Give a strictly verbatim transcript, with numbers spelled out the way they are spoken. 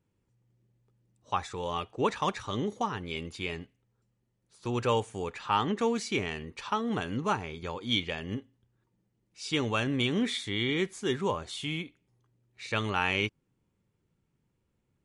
话说国朝成化年间，苏州府常州县昌门外有一人，姓闻名实，字若虚，生来